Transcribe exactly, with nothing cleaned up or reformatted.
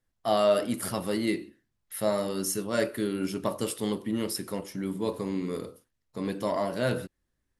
à y travailler. Enfin, euh, c'est vrai que je partage ton opinion, c'est quand tu le vois comme, euh, comme étant un rêve.